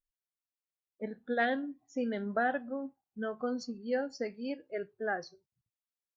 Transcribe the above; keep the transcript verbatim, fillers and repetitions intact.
El plan, sin embargo, no consiguió seguir el plazo.